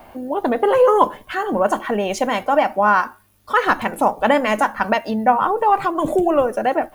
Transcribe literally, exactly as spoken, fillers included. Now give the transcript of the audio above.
ว่าแต่ไม่เป็นไรหรอกถ้าสมมติว่าจัดทะเลใช่ไหมก็แบบว่าค่อยหาแผนสองก็ได้แม้จัดทั้งแบบอินดอร์เอาท์ดอร์ทำทั้งคู่เลยจะได้แบบ